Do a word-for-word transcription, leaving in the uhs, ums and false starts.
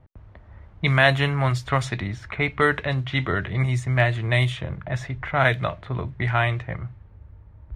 Imagined monstrosities capered and gibbered in his imagination as he tried not to look behind him.